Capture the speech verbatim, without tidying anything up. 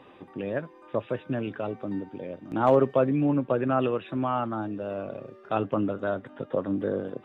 Player, professional கால்பந்து player. நான் ஒரு பதிமூணு பதினாலு வருஷமா நான் இந்த கால்பந்தாட்டத்தை தொடர்ந்து